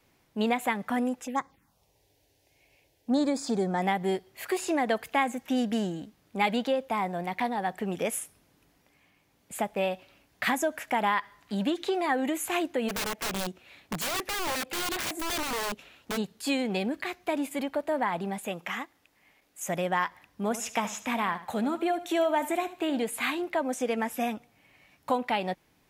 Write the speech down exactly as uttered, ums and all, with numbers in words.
皆さんこんにちは。見る知る学ぶ福島ドクターズ ティービー ナビゲーターの中川久美です。さて、家族からいびきがうるさいと言われたり、十分寝ているはずなのに日中眠かったりすることはありませんか？それはもしかしたらこの病気を患っているサインかもしれません。今回の